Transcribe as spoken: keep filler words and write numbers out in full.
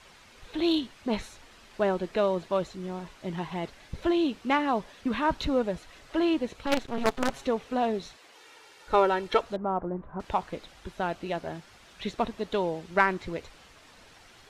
"Flee, miss!" wailed a girl's voice in, your, in her head. "Flee, now! You have two of us! Flee this place while your blood still flows!" Coraline dropped the marble into her pocket beside the other. She spotted the door, ran to it.